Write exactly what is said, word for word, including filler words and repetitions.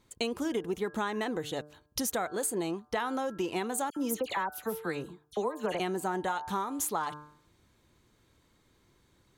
Included with your Prime membership. To start listening, download the Amazon Music app for free or go to amazon dot com slash